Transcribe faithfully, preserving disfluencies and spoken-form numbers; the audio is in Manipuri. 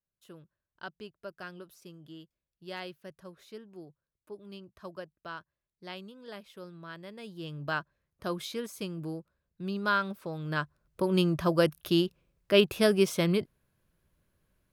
ꯑꯃꯁꯨꯡ ꯑꯄꯤꯛꯄ ꯀꯥꯡꯂꯨꯞꯁꯤꯡꯒꯤ ꯌꯥꯏꯐ ꯊꯧꯁꯤꯜꯕꯨ ꯄꯨꯛꯅꯤꯡ ꯊꯧꯒꯠꯄ ꯂꯥꯏꯅꯤꯡ ꯂꯥꯏꯁꯣꯜ ꯃꯥꯟꯅꯅ ꯌꯦꯡꯕ ꯊꯧꯁꯤꯜꯁꯤꯡꯕꯨ ꯃꯤꯃꯥꯡ ꯐꯣꯡꯅ ꯄꯨꯛꯅꯤꯡ ꯊꯧꯒꯠꯈꯤ, ꯀꯩꯊꯦꯜꯒꯤ ꯁꯦꯟꯃꯤꯠ